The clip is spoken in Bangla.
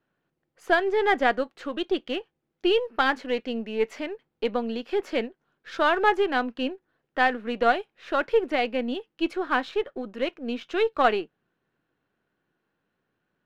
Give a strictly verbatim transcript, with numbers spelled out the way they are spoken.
সঞ্জনা যাদব ছবিটিকে তিন পাঁচ রেটিং দিয়েছেন এবং লিখেছেন, শর্মাজি নমকিন তার হৃদয় সঠিক জায়গা নিয়ে কিছু হাসির উদ্রেক নিশ্চয়ই করে।